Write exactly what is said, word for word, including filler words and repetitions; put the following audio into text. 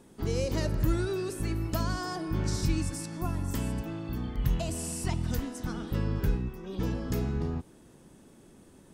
They have crucified Jesus Christ a second time.